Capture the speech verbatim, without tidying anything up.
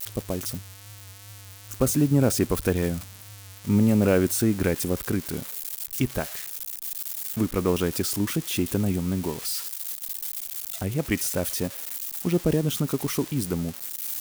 по пальцам. В последний раз я повторяю. Мне нравится играть в открытую. Итак, вы продолжаете слушать чей-то наемный голос. А я, представьте, уже порядочно как ушел из дому.